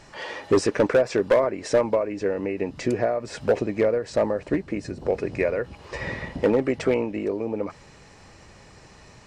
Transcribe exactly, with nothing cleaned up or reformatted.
is the compressor body. Some bodies are made in two halves bolted together, some are three pieces bolted together, and in between the aluminum